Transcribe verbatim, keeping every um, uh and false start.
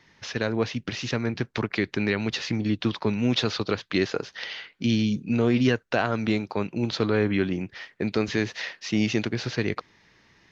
hacer algo así precisamente porque tendría mucha similitud con muchas otras piezas y no iría tan bien con un solo de violín. Entonces, sí, siento que eso sería